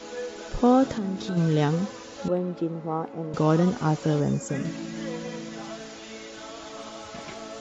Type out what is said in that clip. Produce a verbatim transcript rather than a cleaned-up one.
Paul Tan Kim Liang, Wen Jinhua, and Gordon Arthur Ransom.